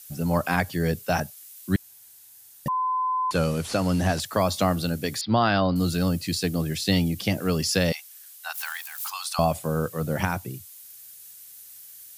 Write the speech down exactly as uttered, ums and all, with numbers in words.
the more accurate that. Re- so if someone has crossed arms and a big smile, and those are the only two signals you're seeing, you can't really say that they're either closed off or, or they're happy.